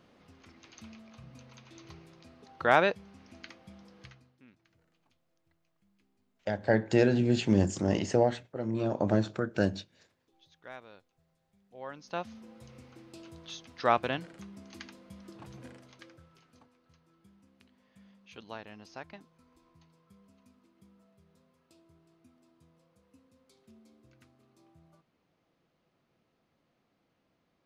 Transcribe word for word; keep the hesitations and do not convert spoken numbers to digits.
Grab it. É a carteira de investimentos, né? Isso eu acho que pra mim é o mais importante. Just grab a ore and stuff. Just drop it in. Should light in a second.